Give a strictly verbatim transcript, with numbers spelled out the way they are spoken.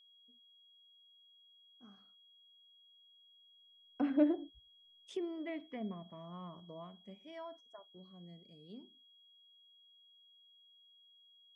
아, 힘들 때마다 너한테 헤어지자고 하는 애인?